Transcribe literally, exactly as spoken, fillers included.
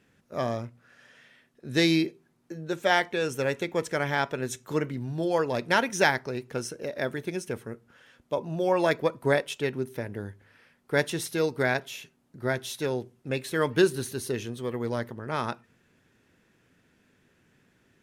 Uh, the the fact is that I think what's going to happen is going to be more like, not exactly, because everything is different, but more like what Gretsch did with Fender. Gretsch is still Gretsch. Gretsch still makes their own business decisions, whether we like them or not.